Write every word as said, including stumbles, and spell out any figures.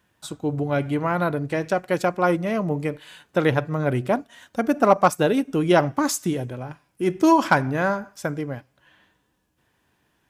suku bunga gimana, dan kecap-kecap lainnya yang mungkin terlihat mengerikan. Tapi terlepas dari itu, yang pasti adalah itu hanya sentimen.